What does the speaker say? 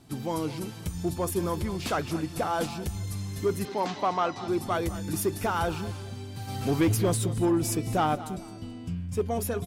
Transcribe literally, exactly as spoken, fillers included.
Souvent jour pour penser dans vie où chaque jour les cajou. Yo dit femme pas mal pour réparer, c'est cajou. Mauvaise expérience sous pôle, c'est tatou. C'est pas un seul